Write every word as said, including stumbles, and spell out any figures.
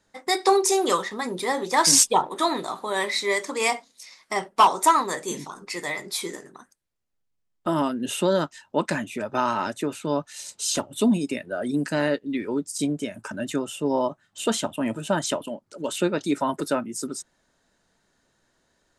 那东京有什么你觉得比较嗯。小众的，或者是特别呃宝藏的地嗯。方，值得人去的吗？嗯，你说的我感觉吧，就说小众一点的，应该旅游景点可能就说说小众也不算小众。我说一个地方，不知道你知不知